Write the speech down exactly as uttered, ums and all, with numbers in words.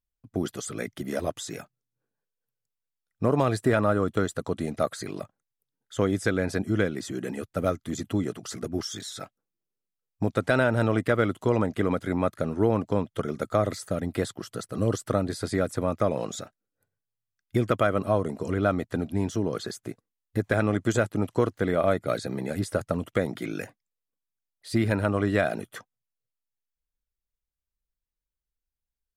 Puistossa leikkiviä lapsia. Normaalisti hän ajoi töistä kotiin taksilla. Soi itselleen sen ylellisyyden, jotta välttyisi tuijotukselta bussissa. Mutta tänään hän oli kävellyt kolmen kilometrin matkan Roon konttorilta Karlstadin keskustasta Norrstrandissa sijaitsevaan taloonsa. Iltapäivän aurinko oli lämmittänyt niin suloisesti, että hän oli pysähtynyt korttelia aikaisemmin ja istahtanut penkille. Siihen hän oli jäänyt.